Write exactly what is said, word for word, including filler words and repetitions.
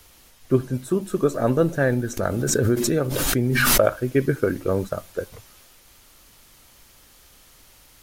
Durch den Zuzug aus anderen Teilen des Landes erhöht sich auch der finnischsprachige Bevölkerungsanteil.